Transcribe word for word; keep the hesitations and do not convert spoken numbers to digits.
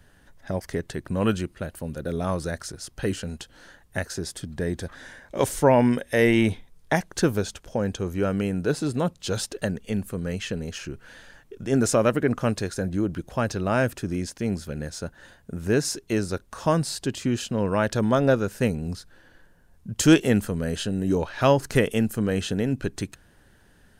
healthcare technology platform that allows access, patient access to data. From a activist point of view, I mean, this is not just an information issue. In the South African context, and you would be quite alive to these things, Vanessa, this is a constitutional right, among other things, to information, your healthcare information in particular.